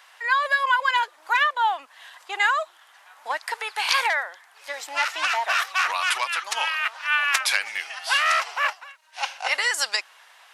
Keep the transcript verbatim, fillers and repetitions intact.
know them. I want to grab them. You know? What could be better? There's nothing better. Ron Twatting along. ten News. It is a bit